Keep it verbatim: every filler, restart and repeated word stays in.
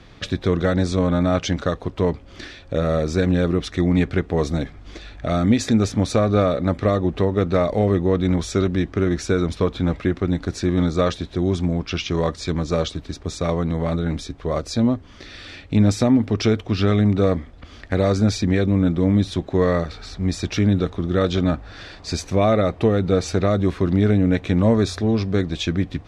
zaštite organizovana na način kako to zemlje Evropske unije prepoznaju. Mislim da smo sada na pragu toga da ove godine u Srbiji prvih sedamsto pripadnika civilne zaštite uzmu učešće u akcijama zaštite i spasavanja u vanrednim situacijama. I na samom početku želim da raznosim jednu nedoumicu koja mi se čini da kod građana se stvara, a to je da se radi o formiranju neke nove službe gde će biti